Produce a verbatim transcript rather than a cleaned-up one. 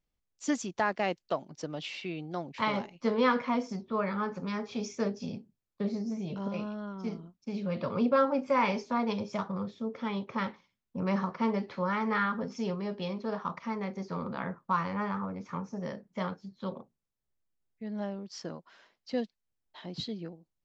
自己大概懂怎么去弄出哎，来怎么样开始做，然后怎么样去设计，都是自己会自啊。自己会懂。我一般会在刷点小红书看一看有没有好看的图案呐、或者是有没有别人做的好看的这种的耳环啊，然后我就尝试着这样子做。原来如此哦，就还是有。